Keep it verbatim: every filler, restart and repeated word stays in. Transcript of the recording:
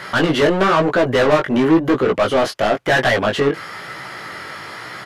आनी जेन्ना आमकां देवाक निवेद्द करपाचो आसता त्या टायमाचेर